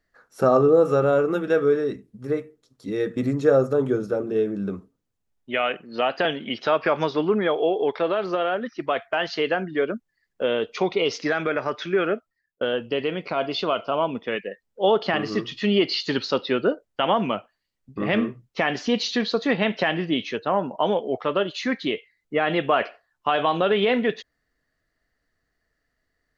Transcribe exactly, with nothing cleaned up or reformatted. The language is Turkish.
Sağlığına zararını bile böyle direkt e, birinci ağızdan gözlemleyebildim. Ya zaten iltihap yapmaz olur mu ya? O o kadar zararlı ki bak ben şeyden biliyorum. Ee, çok eskiden böyle hatırlıyorum. Ee, dedemin kardeşi var tamam mı köyde? O Hı kendisi hı. tütün yetiştirip satıyordu tamam mı? Hı Hem hı. kendisi yetiştirip satıyor hem kendi de içiyor tamam mı? Ama o kadar içiyor ki yani bak hayvanlara yem götürüyor.